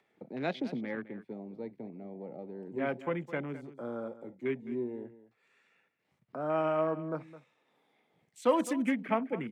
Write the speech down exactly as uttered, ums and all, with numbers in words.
And that's just American films. I don't know what other. Yeah, twenty ten was uh, a good year. Um, so it's in good company.